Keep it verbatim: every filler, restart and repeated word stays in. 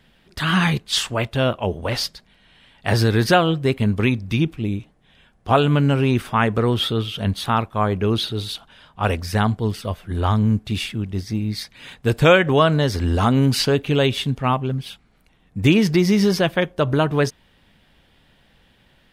tight sweater or vest. As a result, they can breathe deeply. Pulmonary fibrosis and sarcoidosis are examples of lung tissue disease. The third one is lung circulation problems. These diseases affect the blood vessels.